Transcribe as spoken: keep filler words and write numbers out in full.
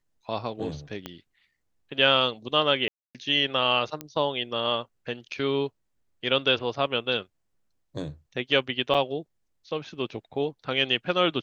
과하고 음, 스펙이. 그냥 무난하게 엘지나 삼성이나 벤큐 이런 데서 사면은 음, 대기업이기도 하고 서비스도 좋고 당연히 패널도